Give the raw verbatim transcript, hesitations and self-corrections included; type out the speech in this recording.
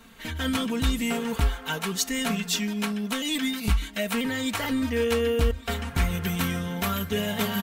I no go leave you, I go stay with you, baby, every night and day. Baby, you are there.